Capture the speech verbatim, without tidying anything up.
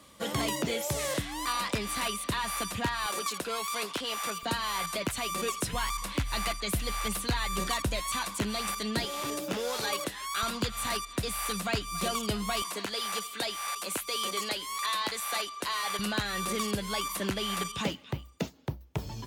But like this, I entice, I supply what your girlfriend can't provide. That tight grip twat, I got that slip and slide. You got that top tonight's the night. More like I'm your type, it's a right, young and right. Delay your flight and stay the night. Out of sight, out of mind. Dim the lights and lay the pipe.